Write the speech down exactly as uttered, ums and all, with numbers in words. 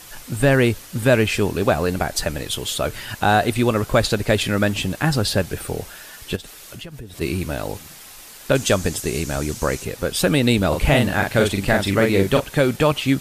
very, very shortly, well, in about ten minutes or so. Uh, if you want to request dedication or a mention, as I said before, just jump into the email. Don't jump into the email, you'll break it. But send me an email, ken at coasting county radio dot co dot uk.